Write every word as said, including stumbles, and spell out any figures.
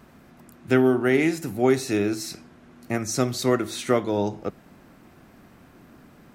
There were raised voices and some sort of struggle.